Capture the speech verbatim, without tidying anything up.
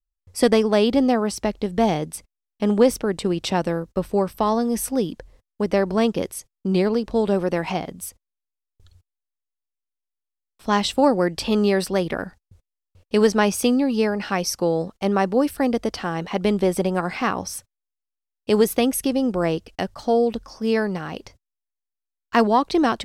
So they laid in their respective beds and whispered to each other before falling asleep with their blankets nearly pulled over their heads. Flash forward ten years later. It was my senior year in high school, and my boyfriend at the time had been visiting our house. It was Thanksgiving break, a cold, clear night. I walked him out